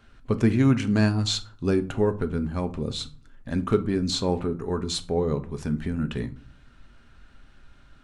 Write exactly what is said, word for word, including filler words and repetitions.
But the huge mass lay torpid and helpless, and could be insulted or despoiled with impunity.